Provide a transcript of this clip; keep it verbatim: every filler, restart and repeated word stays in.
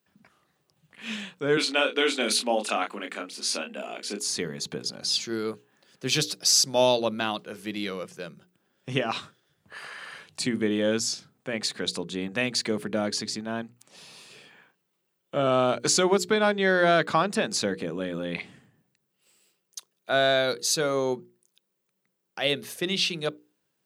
There's no there's no small talk when it comes to sun dogs. It's serious business. True. There's just a small amount of video of them. Yeah. Two videos. Thanks, Crystal Jean. Thanks, Gopher Dog sixty-nine. Uh, so what's been on your uh, content circuit lately? Uh, so I am finishing up